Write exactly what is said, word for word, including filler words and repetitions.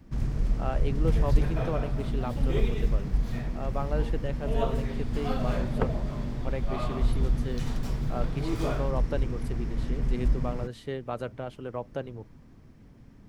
এগুলো সবই কিন্তু অনেক বেশি লাভজনক হতে পারে। বাংলাদেশে দেখা যায় অনেক ক্ষেত্রেই মানুষজন অনেক বেশি বেশি হচ্ছে কৃষি পণ্য রপ্তানি করছে বিদেশে, যেহেতু বাংলাদেশের বাজারটা আসলে রপ্তানিমুখী।